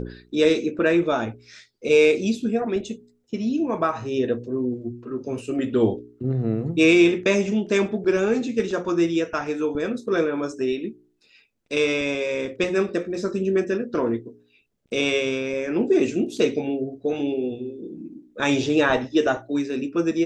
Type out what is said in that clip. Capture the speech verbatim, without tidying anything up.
e, e por aí vai. É, isso realmente cria uma barreira para o consumidor. Uhum. E ele perde um tempo grande que ele já poderia estar resolvendo os problemas dele, é, perdendo tempo nesse atendimento eletrônico. É, não vejo, não sei como, como a engenharia da coisa ali poderia